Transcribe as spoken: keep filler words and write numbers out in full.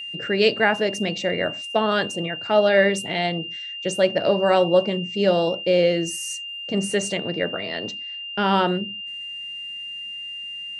create graphics, make sure your fonts and your colors and just like the overall look and feel is consistent with your brand. Um,